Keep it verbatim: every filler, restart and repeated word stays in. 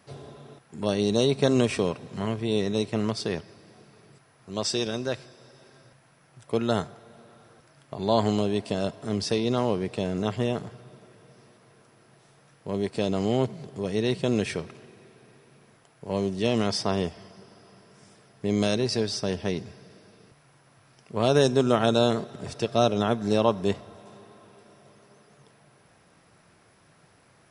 وإليك النشور، ما في إليك المصير. المصير عندك كلها. اللهم بك أمسينا وبك نحيا وبك نموت وإليك النشور. وبالجامع الصحيح مما ليس في الصحيحين. وهذا يدل على افتقار العبد لربه